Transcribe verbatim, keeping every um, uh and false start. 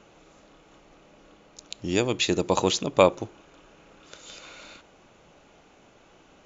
я вообще то похож на папу